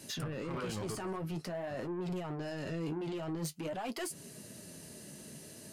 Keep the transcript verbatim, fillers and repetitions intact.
czy no, jakieś no, niesamowite miliony, miliony zbiera i to jest